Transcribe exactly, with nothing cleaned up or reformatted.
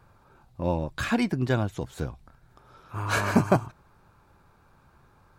어, 칼이 등장할 수 없어요. 아.